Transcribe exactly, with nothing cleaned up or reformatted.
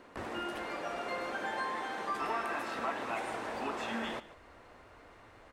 ドアが閉まります。ご注意。